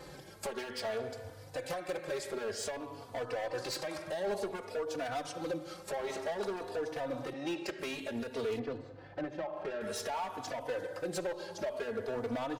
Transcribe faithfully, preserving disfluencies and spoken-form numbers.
for their child. They can't get a place for their son or daughter, despite all of the reports, and I have some of them for you, all of the reports telling them they need to be in Little Angels. And it's not fair to the staff, it's not fair to the principal, it's not fair to the board of management.